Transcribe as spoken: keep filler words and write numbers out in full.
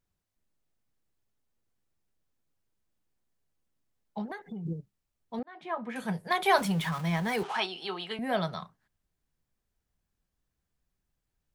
哦，那挺多。哦，那这样不是很，那这样挺长的呀，那有快一有一个月了呢。